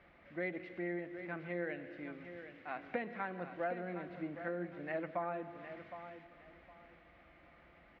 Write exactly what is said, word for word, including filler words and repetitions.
great experience to come here and to uh, spend time with brethren and to be encouraged and edified.